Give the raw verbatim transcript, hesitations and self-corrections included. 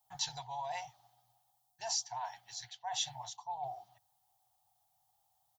to the boy. This time his expression was cold.